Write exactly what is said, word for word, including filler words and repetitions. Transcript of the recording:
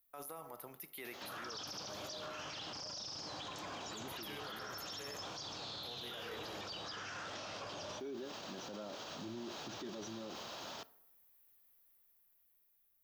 biraz daha matematik gerektiriyor. Şöyle mesela bunu Türkiye bazında